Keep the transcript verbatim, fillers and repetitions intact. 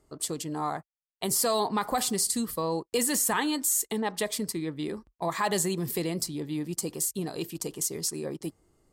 of children are. And so my question is twofold. Is the science an objection to your view? Or how does it even fit into your view if you take it, you know, if you take it seriously or you think